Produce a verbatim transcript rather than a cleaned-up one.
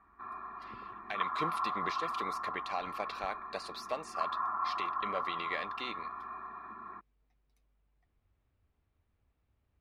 Einem künftigen Beschäftigungskapital im Vertrag, das Substanz hat, steht immer weniger entgegen.